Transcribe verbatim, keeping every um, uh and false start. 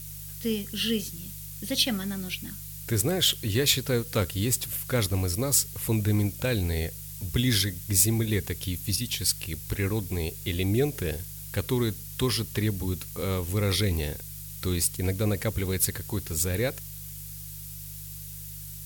ты жизни? Зачем она нужна? Ты знаешь, я считаю так, есть в каждом из нас фундаментальные, ближе к Земле такие физические, природные элементы, которые тоже требуют э, выражения. То есть иногда накапливается какой-то заряд,